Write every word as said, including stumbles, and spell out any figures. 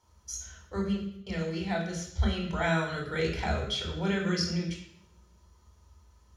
or we, you know, we have this plain brown or gray couch or whatever is neutral.